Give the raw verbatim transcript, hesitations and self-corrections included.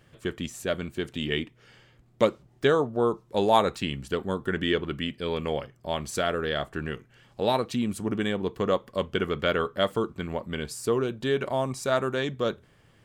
fifty-seven fifty-eight. But there were a lot of teams that weren't going to be able to beat Illinois on Saturday afternoon. A lot of teams would have been able to put up a bit of a better effort than what Minnesota did on Saturday, but